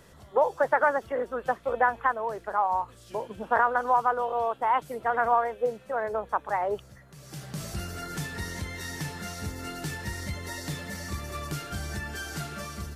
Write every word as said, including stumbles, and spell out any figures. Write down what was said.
Boh, questa cosa ci risulta assurda anche a noi, però boh, sarà una nuova loro tecnica, una nuova invenzione, non saprei.